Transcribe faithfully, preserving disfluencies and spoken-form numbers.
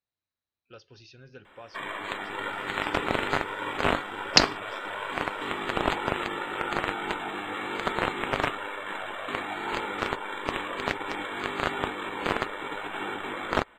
las posiciones del paso.